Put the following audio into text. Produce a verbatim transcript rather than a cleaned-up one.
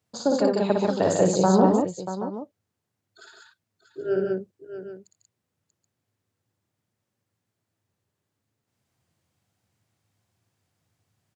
أصلًا كانوا بيحبوا القصص فاهمة؟ إمم، إمم.